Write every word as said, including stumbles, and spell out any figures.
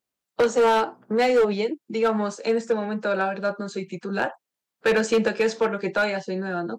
O sea, me ha ido bien. Digamos, en este momento la verdad no soy titular, pero siento que es por lo que todavía soy nueva, ¿no?